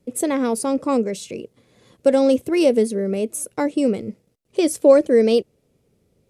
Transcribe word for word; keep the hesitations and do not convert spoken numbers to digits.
in a house on Congress Street, but only three of his roommates are human. His fourth roommate